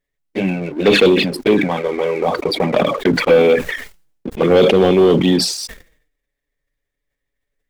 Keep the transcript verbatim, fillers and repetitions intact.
ein lächerliches Bild meiner Meinung nach, dass man da abgibt, weil man hört immer nur, wie es